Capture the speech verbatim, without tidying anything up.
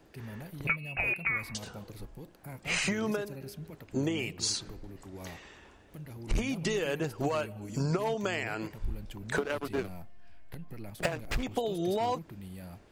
di mana ia menyampaikan bahwa smartphone tersebut akan human needs. He did what no man could ever do. And people loved